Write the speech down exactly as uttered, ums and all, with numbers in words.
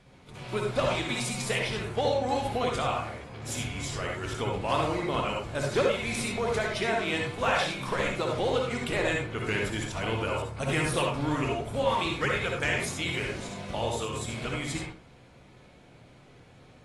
With W B C sanctioned full rules Muay Thai, C B strikers go mano a mano as W B C Muay Thai champion Flashy Craig the Bullet Buchanan defends his title belt against the brutal Kwame Ready to Bang Stevens. Also, C W C